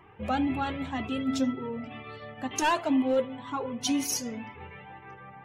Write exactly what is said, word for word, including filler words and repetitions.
Banwan hadin jum'u, kata kambut ha'u Jisu.